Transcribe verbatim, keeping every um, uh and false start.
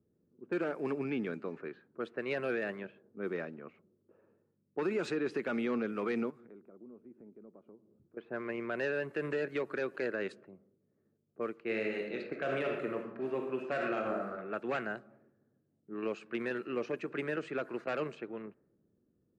Usted era un, un niño entonces. Pues tenía nueve años. Nueve años. ¿Podría ser este camión el noveno, el que algunos dicen que no pasó? Pues a mi manera de entender yo creo que era este. Porque este camión que no pudo cruzar la, la aduana, los, primer, los ocho primeros sí la cruzaron según...